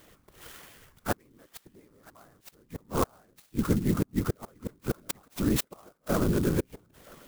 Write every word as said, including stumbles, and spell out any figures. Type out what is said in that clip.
I mean, next to Damian Maya and Sergio Moraes, you could, you could, you could argue that three spot out of the division.